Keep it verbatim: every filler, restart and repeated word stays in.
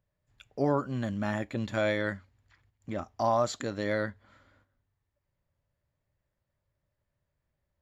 Orton and McIntyre. You got Asuka there.